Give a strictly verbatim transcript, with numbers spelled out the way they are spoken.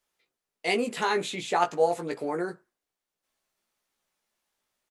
anytime she shot the ball from the corner,